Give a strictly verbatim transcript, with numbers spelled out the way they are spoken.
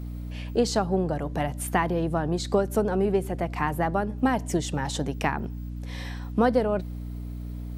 És a Hungaroperett sztárjaival Miskolcon a Művészetek Házában március másodikán. Magyarország